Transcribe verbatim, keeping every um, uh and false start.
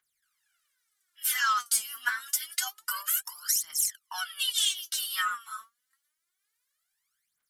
There are two mountaintop golf courses on Nishikiyama.